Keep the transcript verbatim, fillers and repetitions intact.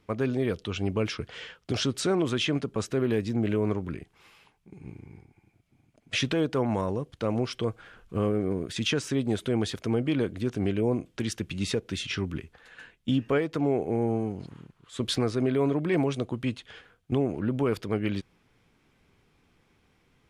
Модельный ряд тоже небольшой. Потому что цену зачем-то поставили один миллион рублей. Считаю этого мало, потому что э, сейчас средняя стоимость автомобиля где-то миллион триста пятьдесят тысяч рублей. И поэтому, э, собственно, за миллион рублей можно купить ну, любой автомобиль